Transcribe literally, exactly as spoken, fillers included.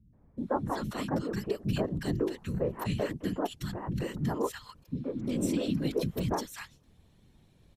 do phải có các điều kiện cần và đủ về hạ tầng kỹ thuật và hạ tầng xã hội. Tiến sĩ Nguyễn Trung Việt cho rằng